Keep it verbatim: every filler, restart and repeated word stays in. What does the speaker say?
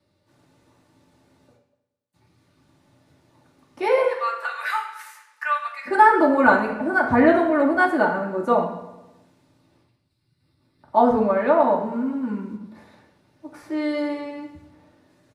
꽤 많다고요? 그럼 흔한 동물 아니, 흔한, 반려동물로 흔하진 않은 거죠? 아, 정말요? 음, 혹시